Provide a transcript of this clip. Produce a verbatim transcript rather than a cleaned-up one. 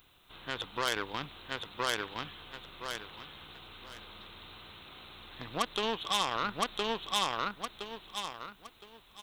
There's a brighter one. There's a brighter one. There's a brighter one. And what those are, what those are, what those are, what those are.